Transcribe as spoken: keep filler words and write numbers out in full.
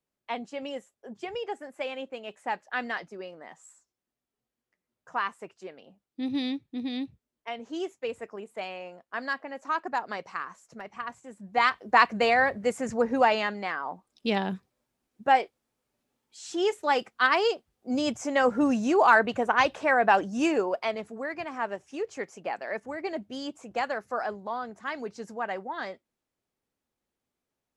And Jimmy is Jimmy doesn't say anything except, "I'm not doing this." Classic Jimmy. Mm-hmm. Mm-hmm. And he's basically saying, "I'm not going to talk about my past. My past is that back there. This is wh- who I am now." Yeah. But she's like, "I need to know who you are because I care about you. And if we're going to have a future together, if we're going to be together for a long time, which is what I want,